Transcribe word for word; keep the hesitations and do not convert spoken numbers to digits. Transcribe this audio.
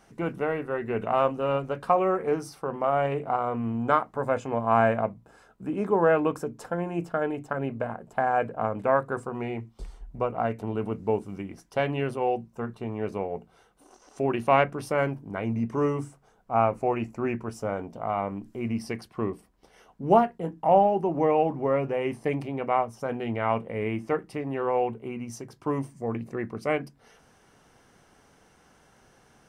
Good, very, very good. Um, the, the color is, for my um, not professional eye, uh, the Eagle Rare looks a tiny, tiny, tiny tad um, darker for me, but I can live with both of these. ten years old, thirteen years old. forty-five percent, ninety proof, uh, forty-three percent, um, eighty-six proof. What in all the world were they thinking about sending out a thirteen-year-old, eighty-six proof, forty-three percent?